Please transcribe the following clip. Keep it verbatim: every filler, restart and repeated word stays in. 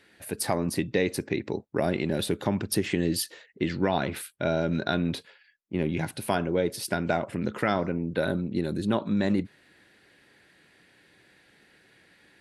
for talented data people, right? You know, so competition is is rife, um, and you know, you have to find a way to stand out from the crowd. And um, you know, there's not many